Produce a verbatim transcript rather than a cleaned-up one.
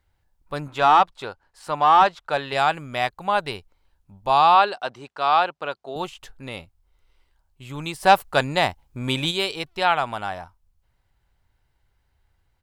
पंजाब च समाज कल्याण मैह्‌कमा दे बाल अधिकार प्रकोश्ठ ने यूनिसेफ कन्नै मिलियै एह् ध्याड़ा मनाया।